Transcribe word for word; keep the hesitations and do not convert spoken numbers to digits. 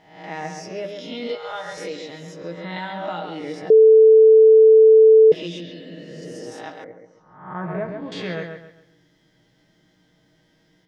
As we have candid conversations with renowned thought leaders at this effort. Our guest will share